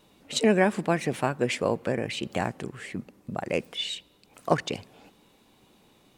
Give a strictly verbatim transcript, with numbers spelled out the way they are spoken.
Scenograful poate să facă și operă, și teatru, și balet, și orice.